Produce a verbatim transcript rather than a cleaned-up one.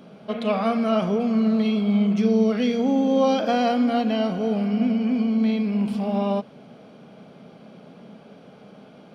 أطعمهم من جوع وآمنهم من خوف.